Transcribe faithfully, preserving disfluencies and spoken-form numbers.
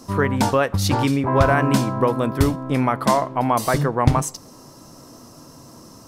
Pretty butt, she give me what I need. Rolling through in my car, on my bike or on my st